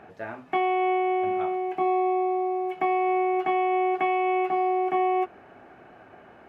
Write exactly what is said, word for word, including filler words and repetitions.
down and up.